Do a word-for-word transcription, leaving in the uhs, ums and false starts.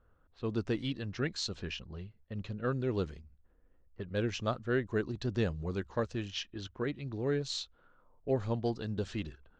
so that they eat and drink sufficiently, and can earn their living. It matters not very greatly to them whether Carthage is great and glorious, or humbled and defeated.